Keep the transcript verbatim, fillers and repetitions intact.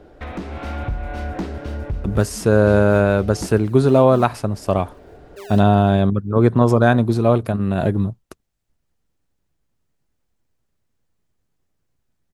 بس آه، بس الجزء الاول احسن الصراحه. انا يعني من وجهه نظري يعني الجزء الاول كان اجمل.